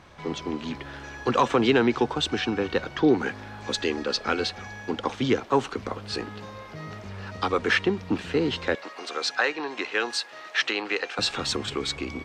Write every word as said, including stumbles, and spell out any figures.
uns umgibt und auch von jener mikrokosmischen Welt der Atome, aus denen das alles und auch wir aufgebaut sind. Aber bestimmten Fähigkeiten unseres eigenen Gehirns stehen wir etwas fassungslos gegenüber.